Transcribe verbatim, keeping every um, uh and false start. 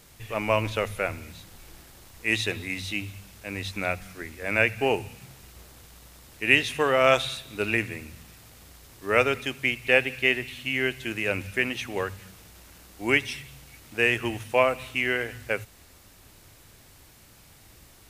amongst our families isn't easy and it's not free. And I quote, "It is for us, the living, rather to be dedicated here to the unfinished work, which they who fought here have